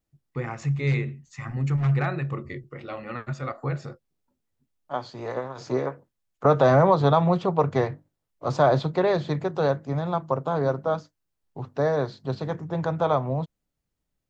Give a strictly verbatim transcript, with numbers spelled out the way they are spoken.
pues hace que sean mucho más grandes porque pues la unión hace la fuerza. Así es, así es. Pero también me emociona mucho porque, o sea, eso quiere decir que todavía tienen las puertas abiertas ustedes. Yo sé que a ti te encanta la música